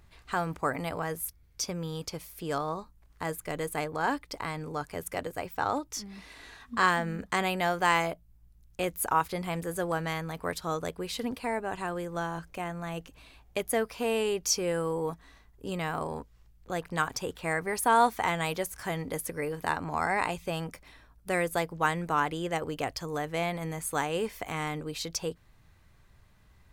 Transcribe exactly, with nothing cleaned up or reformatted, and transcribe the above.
how important it was to me to feel as good as I looked and look as good as I felt. Mm-hmm. Um, and I know that it's oftentimes as a woman, like we're told, like we shouldn't care about how we look, and like it's okay to, you know, like not take care of yourself. And I just couldn't disagree with that more. I think there's like one body that we get to live in in this life, and we should take